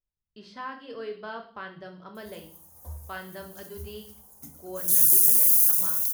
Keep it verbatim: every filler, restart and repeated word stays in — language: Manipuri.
ꯏꯁꯥꯒꯤ ꯑꯣꯏꯕ ꯄꯥꯟꯗꯝ ꯑꯃ ꯂꯩ, ꯄꯥꯟꯗꯝ ꯑꯗꯨꯗꯤ ꯀꯣꯟꯅ ꯕꯤꯖꯤꯅꯦꯁ ꯑꯃ